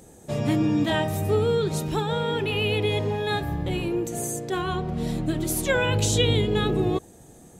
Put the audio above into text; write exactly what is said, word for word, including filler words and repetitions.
And that foolish pony did nothing to stop the destruction of